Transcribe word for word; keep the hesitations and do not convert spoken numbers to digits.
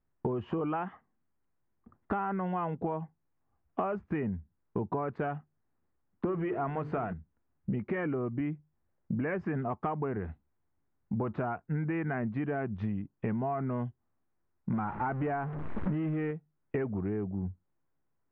Oshola, Kanu Nwankwo, Austin Okocha, Toby Amusan, Mikel Obi, Blessing Okagbere bụcha ndị Naịjirịa ji eme ọnụ ma abịa n'ihe egwuregwu.